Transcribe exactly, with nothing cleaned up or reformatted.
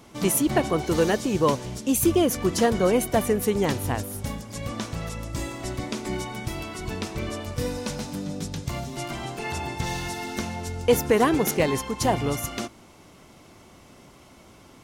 Participa con tu donativo y sigue escuchando estas enseñanzas. Esperamos que al escucharlos